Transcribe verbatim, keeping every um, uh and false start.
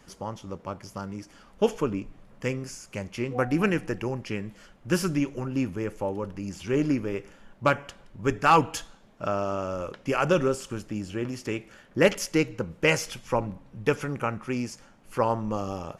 response to the Pakistanis. Hopefully things can change, but even if they don't change, this is the only way forward, the Israeli way, but without uh, the other risks which the Israelis take. Let's take the best from different countries, from uh,